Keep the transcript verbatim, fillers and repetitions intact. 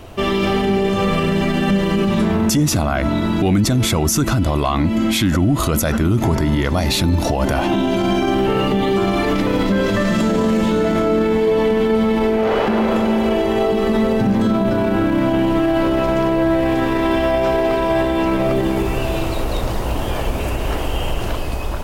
接下来，我们将首次看到狼是如何在德国的野外生活的。